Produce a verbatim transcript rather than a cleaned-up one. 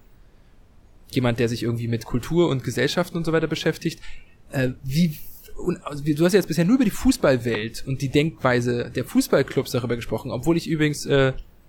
jemand, der sich irgendwie mit Kultur und Gesellschaft und so weiter beschäftigt. Äh, wie und, also, du hast ja jetzt bisher nur über die Fußballwelt und die Denkweise der Fußballclubs darüber gesprochen, obwohl ich übrigens äh,